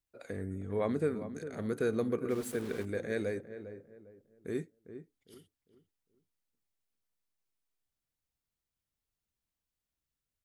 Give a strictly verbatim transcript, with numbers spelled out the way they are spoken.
يعني هو عامة عامة اللمبة الأولى بس اللي اللي قال إيه؟